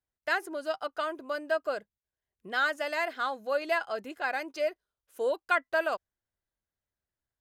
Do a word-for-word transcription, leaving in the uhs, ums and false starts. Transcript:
आतांच म्हजो अकावंट बंद कर, नाजाल्यार हांव वयल्या अधिकाऱ्यांचेर फोग काडटलों.